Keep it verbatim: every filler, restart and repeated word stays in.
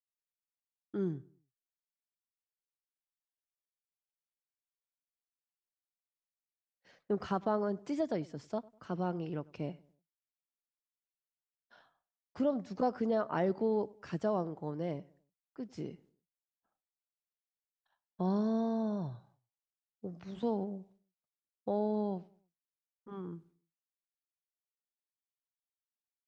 음. 그럼 가방은 찢어져 있었어? 가방이 이렇게. 그럼 누가 그냥 알고 가져간 거네. 그치? 아, 어, 무서워. 어, 음.